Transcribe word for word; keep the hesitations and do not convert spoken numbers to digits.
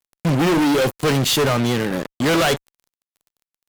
weary of putting shit on the internet. You're like,